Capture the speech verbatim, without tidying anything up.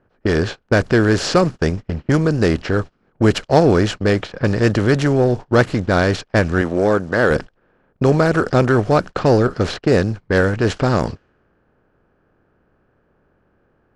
is that there is something in human nature which always makes an individual recognize and reward merit, no matter under what color of skin merit is found.